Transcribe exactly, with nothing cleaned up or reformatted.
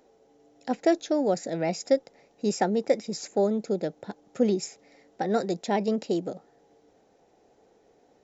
after Chow was arrested he submitted his phone to the Police but not the charging cable